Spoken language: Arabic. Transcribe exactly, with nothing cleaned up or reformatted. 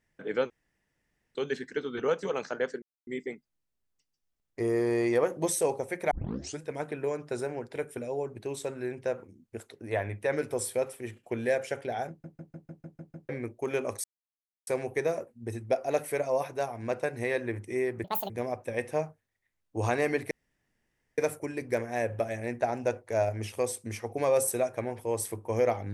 الايفنت تقول لي فكرته دلوقتي ولا نخليها في الميتنج؟ إيه يا بس- بص، هو كفكره وصلت معاك اللي هو انت زي ما قلت لك في الاول بتوصل ان انت بخت... يعني بتعمل تصفيات في الكليه بشكل عام من كل الاقسام وكده، بتتبقى لك فرقه واحده عامه هي اللي بت ايه بت- الجامعه بتاعتها. وهنعمل كده في كل الجامعات بقى، يعني انت عندك آه، مش خاص، مش حكومه بس، لا كمان خاص في القاهره عامه.